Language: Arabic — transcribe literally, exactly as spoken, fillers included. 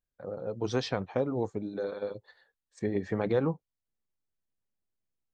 بوزيشن حلو في ال- في في مجاله.